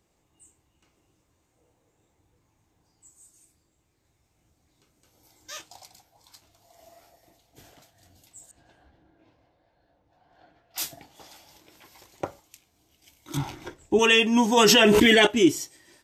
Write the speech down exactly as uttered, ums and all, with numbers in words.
Pour les nouveaux jeunes puis la piste.